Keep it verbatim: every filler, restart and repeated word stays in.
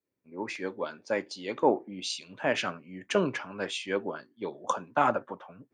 流血管在结构与形态上与正常的血管有很大的不同。